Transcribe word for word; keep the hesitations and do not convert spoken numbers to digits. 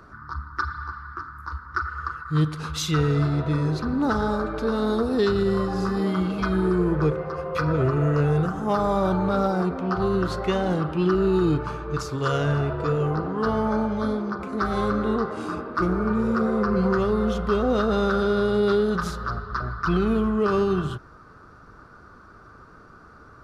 It shade is not a hazy hue, but pure and hard night blue, sky blue. It's like a Roman candle burning rosebuds, blue rose.